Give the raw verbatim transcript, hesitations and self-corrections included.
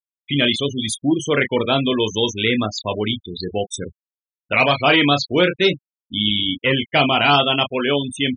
Finalizó su discurso recordando los dos lemas favoritos de Boxer: trabajaré más fuerte y el camarada Napoleón cien